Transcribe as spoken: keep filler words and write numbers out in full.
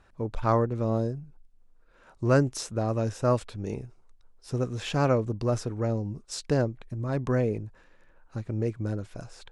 O power divine, lent thou thyself to me, so that the shadow of the blessed realm stamped in my brain I can make manifest.